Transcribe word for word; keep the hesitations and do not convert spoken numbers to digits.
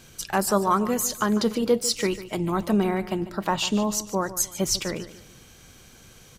as the longest undefeated streak in North American professional sports history.